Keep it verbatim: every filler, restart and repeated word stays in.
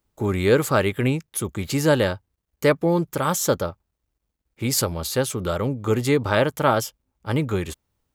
Courier फारीकणी चुकीची जाल्या तें पळोवन त्रास जाता. ही समस्या सुदारूंक गरजेभायर त्रास आनी गैरसोय